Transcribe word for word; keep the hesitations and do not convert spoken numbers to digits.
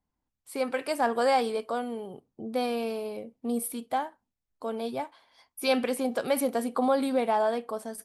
Siempre que salgo de ahí de con de mi cita con ella, siempre siento me siento así como liberada de cosas